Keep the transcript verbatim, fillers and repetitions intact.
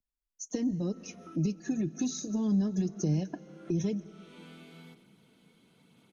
Stenbock vécut le plus souvent en Angleterre et rédigea